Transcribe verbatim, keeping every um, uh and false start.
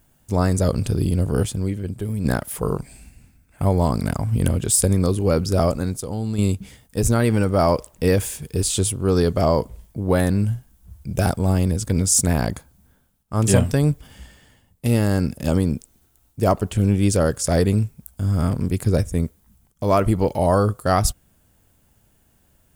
lines out into the universe, and we've been doing that for how long now? You know, just sending those webs out, and it's only, it's not even about if, it's just really about when that line is going to snag on yeah. something. And I mean, the opportunities are exciting um, because I think a lot of people are grasping